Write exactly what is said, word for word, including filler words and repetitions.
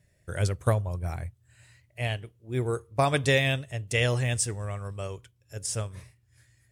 as a promo guy. And we were, Bomba Dan and Dale Hansen were on remote at some